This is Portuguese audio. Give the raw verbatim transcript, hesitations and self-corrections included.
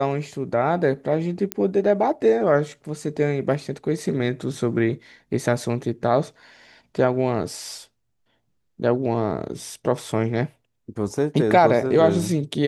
dar uma estudada para a gente poder debater. Eu acho que você tem bastante conhecimento sobre esse assunto e tal. Tem algumas, de algumas profissões, né? Com E, certeza, com cara, eu acho certeza. assim que